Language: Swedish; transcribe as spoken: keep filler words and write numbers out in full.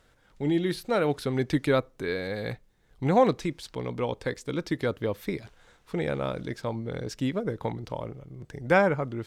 Och ni lyssnar också om ni tycker att eh, om ni har något tips på någon bra text eller tycker att vi har fel, får ni gärna liksom skriva det i kommentaren eller någonting. Där hade du